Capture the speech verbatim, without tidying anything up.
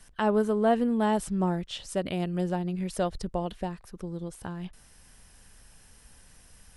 "I was eleven last March," said Anne, resigning herself to bald facts with a little sigh.